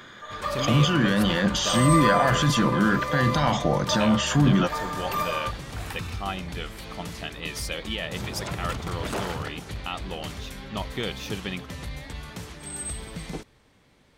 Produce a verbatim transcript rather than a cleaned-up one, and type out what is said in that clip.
同治元年十一月二十九日，被大火将疏于了。Kind of content is so yeah if it's a character or story at launch not good should have been included